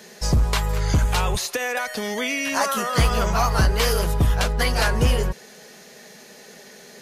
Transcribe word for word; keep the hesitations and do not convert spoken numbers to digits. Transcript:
I was dead, I can read. I keep thinking about my niggas. I think I need a